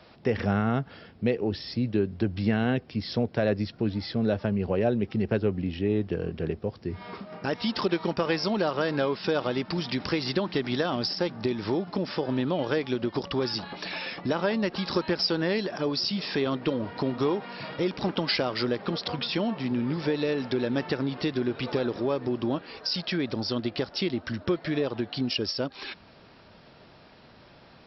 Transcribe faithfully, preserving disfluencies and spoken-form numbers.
terrain, mais aussi de, de biens qui sont à la disposition de la famille royale, mais qui n'est pas obligée de, de les porter. À titre de comparaison, la reine a offert à l'épouse du président Kabila un sac d'Elvaux, conformément aux règles de courtoisie. La reine, à titre personnel, a aussi fait un don au Congo. Elle prend en charge la construction d'une nouvelle aile de la maternité de l'hôpital Roi-Baudouin, située dans un des quartiers les plus populaires de Kinshasa.